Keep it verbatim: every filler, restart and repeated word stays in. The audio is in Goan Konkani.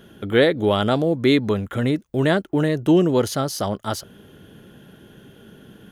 सगळे गुआनामो बे बंदखणींत उण्यांत उणे दोन वर्सां सावन आसात.